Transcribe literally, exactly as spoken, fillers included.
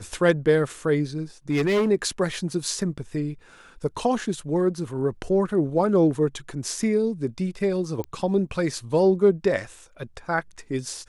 The threadbare phrases, the inane expressions of sympathy, the cautious words of a reporter won over to conceal the details of a commonplace vulgar death attacked his